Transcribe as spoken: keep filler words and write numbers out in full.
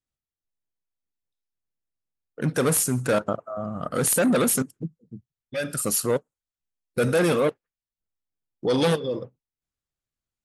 انت بس انت آه، استنى بس انت. لا انت خسران. صدقني غلط. والله غلط.